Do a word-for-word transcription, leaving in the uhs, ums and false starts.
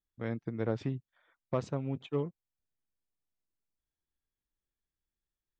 voy a entender así. Pasa mucho,